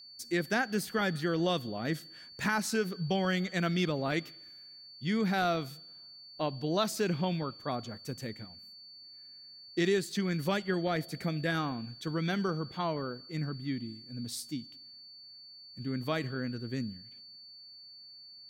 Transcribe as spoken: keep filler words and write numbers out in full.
If that describes your love life, passive, boring, and amoeba-like, you have a blessed homework project to take home. It is to invite your wife to come down, to remember her power in her beauty and the mystique, and to invite her into the vineyard.